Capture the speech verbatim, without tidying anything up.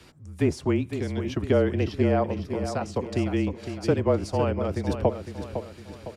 this week, this and week, it should go initially out on, on S A S dot T V. Certainly by the time I think this pop.